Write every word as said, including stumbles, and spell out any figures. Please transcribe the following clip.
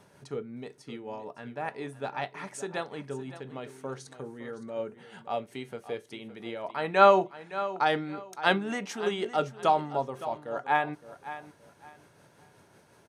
to admit to you all, and that is that I accidentally deleted my first career mode um, FIFA fifteen video. I know, I know, I'm, I'm literally a dumb motherfucker, and.